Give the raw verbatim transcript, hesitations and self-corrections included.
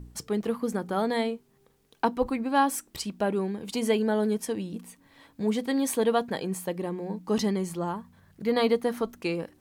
aspoň trochu znatelný. A pokud by vás k případům vždy zajímalo něco víc, můžete mě sledovat na Instagramu Kořeny zla, kde najdete fotky